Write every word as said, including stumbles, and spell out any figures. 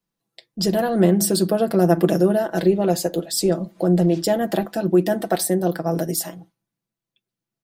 Generalment se suposa que la depuradora arriba a la saturació quan de mitjana tracta el vuitanta per cent del cabal de disseny.